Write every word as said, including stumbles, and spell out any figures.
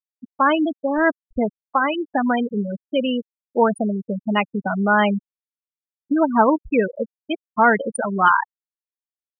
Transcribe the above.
find a therapist, find someone in your city or someone you can connect with online to help you. It's, it's hard. It's a lot.